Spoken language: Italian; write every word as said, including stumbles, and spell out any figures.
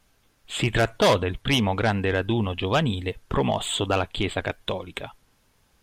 Si trattò del primo grande raduno giovanile promosso dalla Chiesa cattolica.